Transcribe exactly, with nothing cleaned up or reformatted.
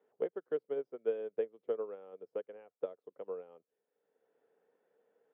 wait for Christmas, and then things will turn around. The second half ducks will come around.